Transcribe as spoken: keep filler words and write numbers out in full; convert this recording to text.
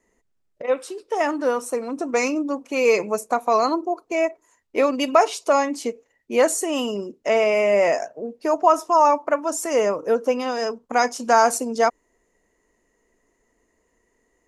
Eu te entendo, eu sei muito bem do que você está falando, porque eu li bastante. E assim, é, o que eu posso falar para você? Eu tenho para te dar assim, de